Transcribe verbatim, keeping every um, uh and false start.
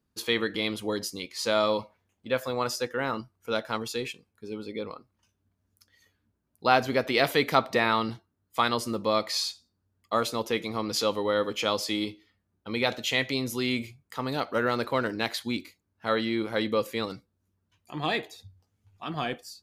favorite games, Word Sneak. So you definitely want to stick around for that conversation because it was a good one. Lads, we got the F A Cup down, finals in the books, Arsenal taking home the silverware over Chelsea, and we got the Champions League coming up right around the corner next week. How are you? How are you both feeling? I'm hyped. I'm hyped.